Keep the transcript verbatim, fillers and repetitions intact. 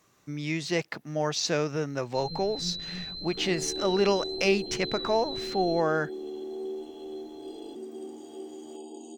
Music more so than the vocals, which is a little atypical for